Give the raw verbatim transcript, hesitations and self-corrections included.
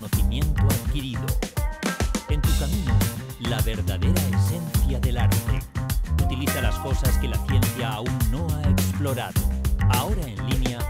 conocimiento adquirido. En tu camino, la verdadera esencia del arte. Utiliza las cosas que la ciencia aún no ha explorado. Ahora en línea